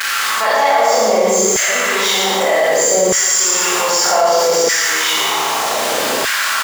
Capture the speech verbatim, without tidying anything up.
But that also means education at the same postcard distribution.